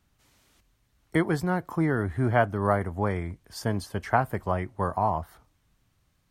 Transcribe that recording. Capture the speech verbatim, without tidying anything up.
It was not clear who had the right-of-way, since the traffic lights were off.